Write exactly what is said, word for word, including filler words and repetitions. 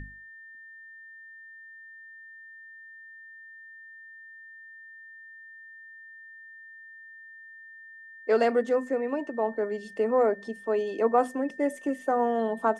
Eu lembro de um filme muito bom que eu vi de terror, que foi. Eu gosto muito desses que são fatos